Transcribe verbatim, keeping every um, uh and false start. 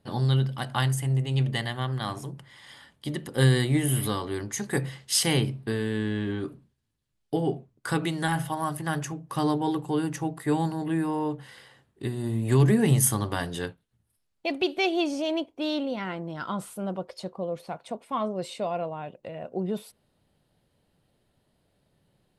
Onları a- aynı senin dediğin gibi denemem lazım. Gidip e, yüz yüze alıyorum. Çünkü şey e, o kabinler falan filan çok kalabalık oluyor, çok yoğun oluyor. E, yoruyor insanı bence. Ya bir de hijyenik değil yani aslında bakacak olursak. Çok fazla şu aralar e, uyuz